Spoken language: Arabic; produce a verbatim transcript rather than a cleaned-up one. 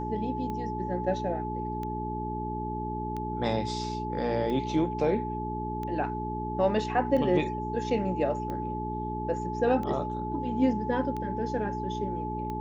بس ليه فيديوز بتنتشر على التيك توك. ماشي. آه يوتيوب طيب؟ لا هو مش حد اللي في السوشيال ميديا اصلا يعني، بس بسبب اه اسمه فيديوز بتاعته بتنتشر على السوشيال ميديا.